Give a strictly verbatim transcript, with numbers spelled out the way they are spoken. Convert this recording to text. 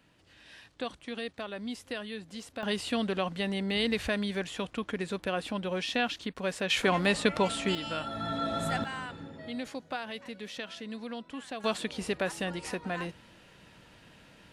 Torturées par la mystérieuse disparition de leur bien-aimé, les familles veulent surtout que les opérations de recherche qui pourraient s'achever en mai se poursuivent. Il ne faut pas arrêter de chercher. Nous voulons tous savoir ce qui s'est passé, indique cette Malaisienne.